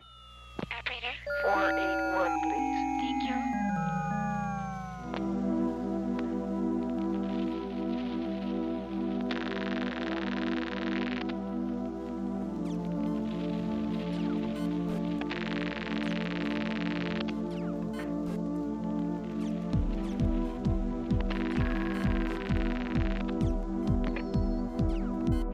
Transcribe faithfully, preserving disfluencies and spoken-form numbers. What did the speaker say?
Operator? four eight one, please. Thank you.